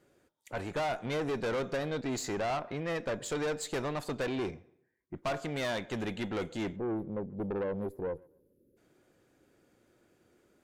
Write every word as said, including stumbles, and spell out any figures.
Αρχικά, μια ιδιαιτερότητα είναι ότι η σειρά είναι τα επεισόδια της σχεδόν αυτοτελή. Υπάρχει μια κεντρική πλοκή που με την πρωταγωνίστρια